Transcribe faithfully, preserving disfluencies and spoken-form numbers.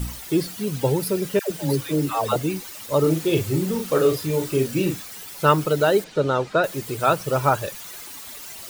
इसकी बहुसंख्यक मुस्लिम आबादी और उनके हिंदू पड़ोसियों के बीच सांप्रदायिक तनाव का इतिहास रहा है।